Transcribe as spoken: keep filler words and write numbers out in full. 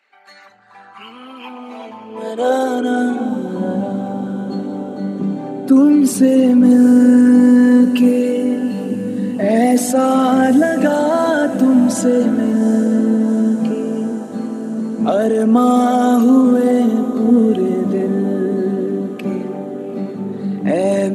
तुमसे मिलके ऐसा लगा, तुमसे मिलके अरमां हुए पूरे दिल के।